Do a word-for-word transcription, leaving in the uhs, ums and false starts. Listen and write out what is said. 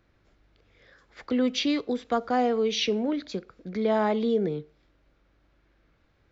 включи успокаивающий мультик для алины